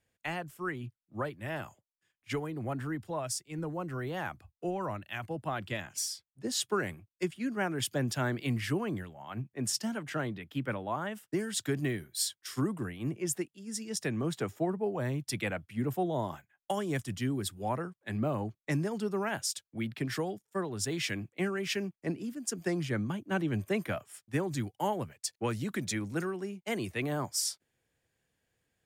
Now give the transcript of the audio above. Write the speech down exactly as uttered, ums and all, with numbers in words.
ad-free right now. Join Wondery Plus in the Wondery app or on Apple Podcasts. This spring, if you'd rather spend time enjoying your lawn instead of trying to keep it alive, there's good news. TruGreen is the easiest and most affordable way to get a beautiful lawn. All you have to do is water and mow, and they'll do the rest. Weed control, fertilization, aeration, and even some things you might not even think of. They'll do all of it, while you can do literally anything else.